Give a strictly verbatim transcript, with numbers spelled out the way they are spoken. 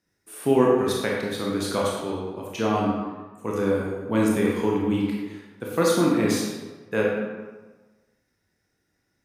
four perspectives on this Gospel of John for the Wednesday of Holy Week. The first one is that